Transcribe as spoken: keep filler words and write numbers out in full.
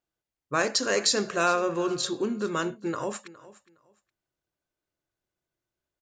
Weitere Exemplare wurden zu unbemannten Aufklärungsmissionen